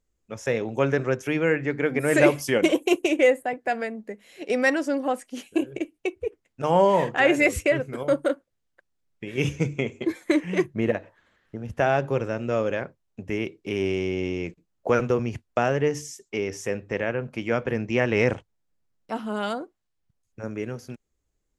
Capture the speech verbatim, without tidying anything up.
no sé, un Golden Retriever yo creo que no es la Sí, opción. exactamente. Y menos un husky. No, Ay, sí es claro, cierto. no. Sí. Mira, yo me estaba acordando ahora de eh, cuando mis padres eh, se enteraron que yo aprendí a leer. Ajá. También es